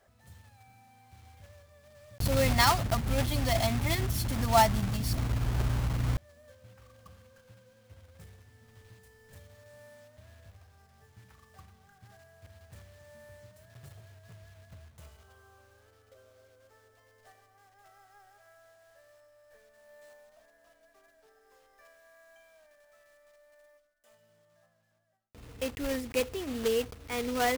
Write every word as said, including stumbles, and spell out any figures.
So we're now approaching the entrance to the Wadi Disa. It was getting late, and while